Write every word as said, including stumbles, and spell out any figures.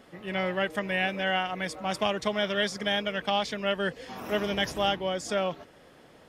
You know, right from the end there, I mean, my spotter told me that the race was going to end under caution, whatever, whatever the next flag was. So